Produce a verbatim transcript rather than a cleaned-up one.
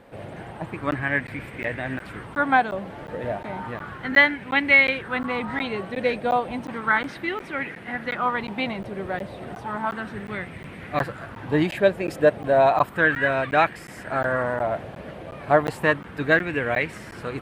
I think one hundred fifty. I, I'm not sure. Per meadow. Yeah. Okay. Yeah. And then when they when they breed it, do they go into the rice fields, or have they already been into the rice fields, or how does it work? Uh, so the usual thing is that the, after the ducks are uh, harvested together with the rice, so it